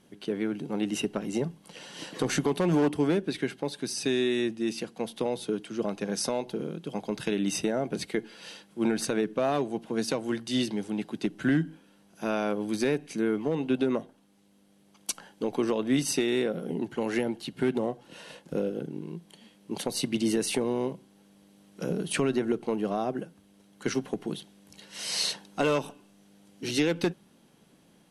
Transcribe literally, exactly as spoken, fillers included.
qu'il y avait dans les lycées parisiens. Donc je suis content de vous retrouver parce que je pense que c'est des circonstances toujours intéressantes de rencontrer les lycéens parce que vous ne le savez pas ou vos professeurs vous le disent mais vous n'écoutez plus. Euh, vous êtes le monde de demain. Donc aujourd'hui c'est une plongée un petit peu dans euh, une sensibilisation euh, sur le développement durable que je vous propose. Alors je dirais peut-être